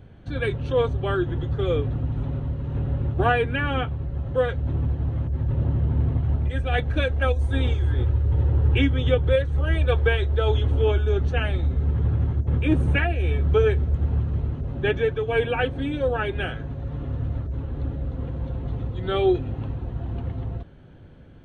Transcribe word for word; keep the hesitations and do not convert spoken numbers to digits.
Shit ain't trustworthy because right now, bruh, it's like cutthroat season. Even your best friend will backdoor you for a little change. It's sad, but that's just the way life is right now. You know,